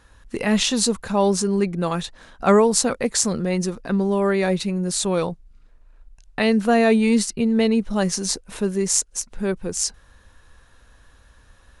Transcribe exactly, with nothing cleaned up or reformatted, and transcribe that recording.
The ashes of coals and lignite are also excellent means of ameliorating the soil, and they are used in many places for this purpose.